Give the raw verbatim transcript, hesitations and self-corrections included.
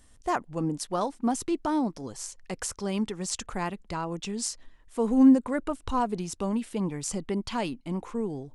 "That woman's wealth must be boundless," exclaimed aristocratic dowagers, for whom the grip of poverty's bony fingers had been tight and cruel.